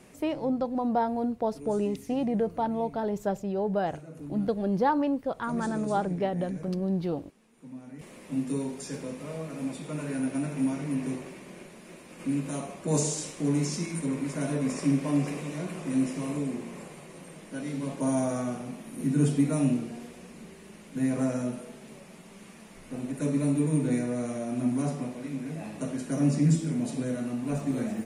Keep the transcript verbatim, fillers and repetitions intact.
untuk membangun pos polisi di depan lokalisasi Yobar untuk menjamin keamanan warga dan pengunjung. Untuk siapa tahu ada masukan dari anak-anak kemarin untuk minta pos polisi kalau bisa ada di simpang ya, yang selalu tadi Bapak Idrus bilang daerah, kalau kita bilang dulu daerah enam belas, tapi sekarang sini sudah masuk daerah enam belas juga ya.